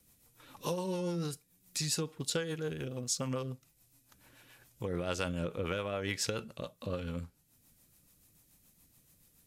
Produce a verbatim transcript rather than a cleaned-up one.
åh, de er så brutale, og sådan noget. Hvor det var sådan, hvad var vi ikke selv? Og, og,